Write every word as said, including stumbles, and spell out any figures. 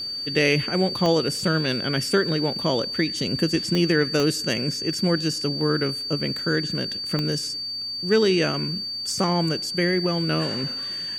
today. I won't call it a sermon, and I certainly won't call it preaching, because it's neither of those things. It's more just a word of, of encouragement from this really um, psalm that's very well known.